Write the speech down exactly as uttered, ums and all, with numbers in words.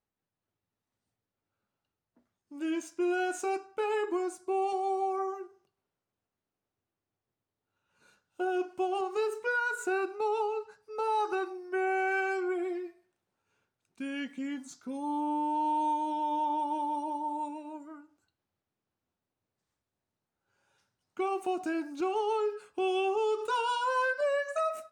This blessed babe was born upon this blessed morn, Mother Mary taking scorn. Comfort and joy, oh tidings of